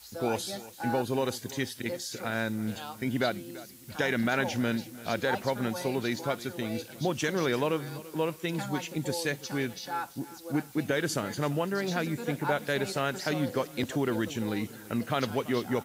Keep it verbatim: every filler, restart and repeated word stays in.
of course, involves a lot of statistics and thinking about data management, uh, data provenance, all of these types of things. More generally, a lot of a lot of things which intersect with, with with data science. And I'm wondering how you think about data science, how you got into it originally, and kind of what your your